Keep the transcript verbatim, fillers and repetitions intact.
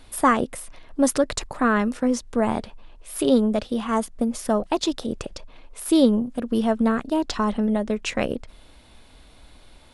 Sikes must look to crime for his bread, seeing that he has been so educated, seeing that we have not yet taught him another trade.